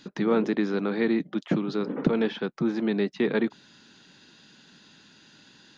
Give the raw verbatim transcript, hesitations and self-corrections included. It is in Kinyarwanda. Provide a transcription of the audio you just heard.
tubanziriza Noheli ducuruza toni eshatu z'imineke ariko